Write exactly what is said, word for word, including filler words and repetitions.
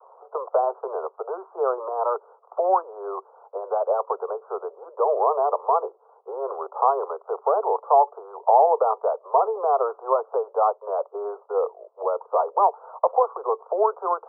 system fashion in a fiduciary manner for you in that effort to make sure that you don't run out of money in retirement. So Fred will talk to you all about that. money matters U S A dot net is the website. Well, of course, we look forward to retirement.